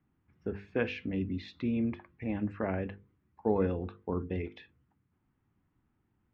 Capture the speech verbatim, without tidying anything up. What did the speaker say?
The fish may be steamed, pan-fried, broiled, or baked.